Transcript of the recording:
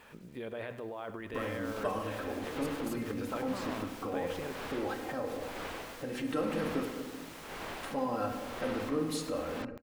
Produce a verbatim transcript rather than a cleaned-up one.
you know, they had the library there. Brain Barnacle doesn't believe in the concept of God or hell. And if you don't have the fire and the brimstone,